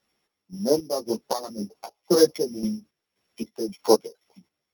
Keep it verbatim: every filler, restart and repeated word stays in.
members of parliament are threatening the state protest.